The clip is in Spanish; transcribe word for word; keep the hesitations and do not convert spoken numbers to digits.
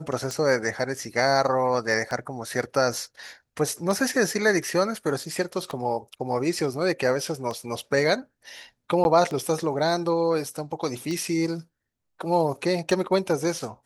proceso de dejar el cigarro, de dejar como ciertas, pues no sé si decirle adicciones, pero sí ciertos como, como vicios, ¿no? De que a veces nos, nos pegan. ¿Cómo vas? ¿Lo estás logrando? ¿Está un poco difícil? ¿Cómo, qué, qué me cuentas de eso?